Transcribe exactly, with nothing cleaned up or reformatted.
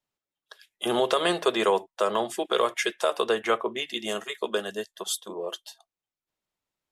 Il mutamento di rotta non fu però accettato dai giacobiti di Enrico Benedetto Stuart.